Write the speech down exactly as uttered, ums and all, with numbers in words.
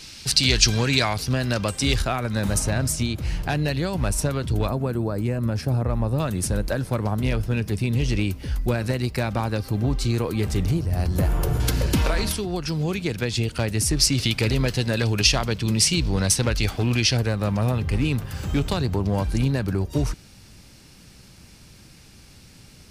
مفتي الجمهورية عثمان بطيخ أعلن مساء أمس أن اليوم السبت هو أول أيام شهر رمضان سنة ألف وأربعمائة واثنين وثلاثين هجري، وذلك بعد ثبوت رؤية الهلال. رئيس الجمهورية الباجي قائد السبسي في كلمة له للشعب التونسي بمناسبة حلول شهر رمضان الكريم يطالب المواطنين بالوقوف